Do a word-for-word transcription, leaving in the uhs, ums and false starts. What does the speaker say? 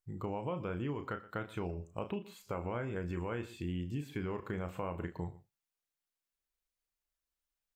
Голова давила, как котел, а тут вставай, одевайся и иди с ведеркой на фабрику.